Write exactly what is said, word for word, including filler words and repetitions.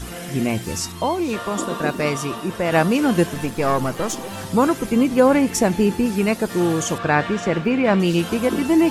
Γυναίκες, όλοι λοιπόν στο τραπέζι υπεραμείνονται του δικαιώματος, μόνο που την ίδια ώρα η Ξανθήπη, η γυναίκα του Σωκράτη, σερβίρει αμίλητη γιατί δεν έχει